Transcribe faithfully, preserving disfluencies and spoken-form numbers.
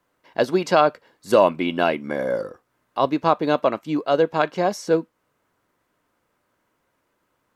as we talk Zombie Nightmare. I'll be popping up on a few other podcasts, so